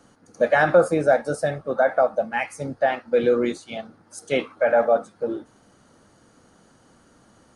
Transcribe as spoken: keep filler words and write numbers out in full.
The campus is adjacent to that of the Maxim Tank Belarusian State Pedagogical